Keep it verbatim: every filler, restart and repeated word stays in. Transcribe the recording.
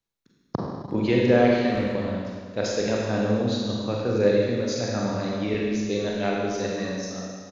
گوگل درک نمی‌کند. دست کم هنوز نکات ظریفی مثل هماهنگی ریز بین قلب و ذهن انسان